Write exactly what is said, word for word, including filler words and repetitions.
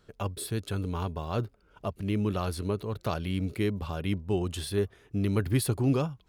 اب سے چند ماہ بعد اپنی ملازمت اور تعلیم کے بھاری بوجھ سے نمٹ بھی سکوں گا؟